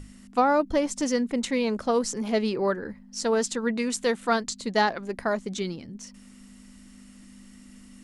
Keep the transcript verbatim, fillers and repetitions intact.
Varro placed his infantry in close and heavy order, so as to reduce their front to that of the Carthaginians.